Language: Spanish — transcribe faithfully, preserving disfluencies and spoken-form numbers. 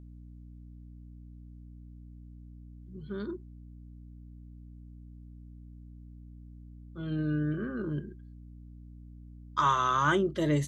Ujú. Mm. Ah, interesante.